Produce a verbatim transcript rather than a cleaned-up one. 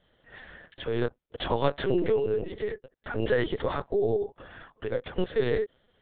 저희가 저 같은 경우는 이제 남자이기도 하고 우리가 평소에